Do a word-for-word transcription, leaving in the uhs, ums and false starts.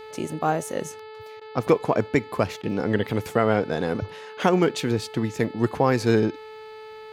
and biases. I've got quite a big question I'm going to kind of throw out there now. But how much of this do we think requires a